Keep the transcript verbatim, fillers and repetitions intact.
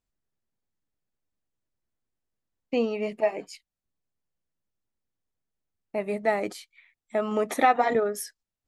Sim, é verdade. É verdade. É muito trabalhoso.